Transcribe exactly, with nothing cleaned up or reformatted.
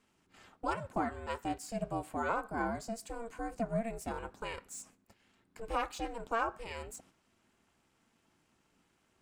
One important method suitable for all growers is to improve the rooting zone of plants. Compaction in plow pans